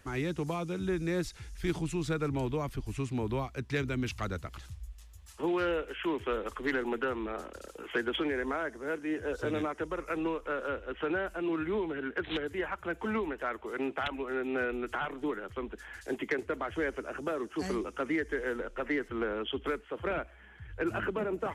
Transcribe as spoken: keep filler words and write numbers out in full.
معيات وبعض الناس في خصوص هذا الموضوع، في خصوص موضوع التلامذة مش قاعدة تقرأ. هو شوف قبيله المدام سيدة سونيا اللي معاك بهذه، انا نعتبر انه سناء انه اليوم الازمه هذه حقنا كل يوم نتعاركوا نتعاملوا نتعرضوا لها، فهمت انت كنت تتبع شويه في الاخبار وتشوف قضيه قضيه السترات الصفراء، الاخبار نتاع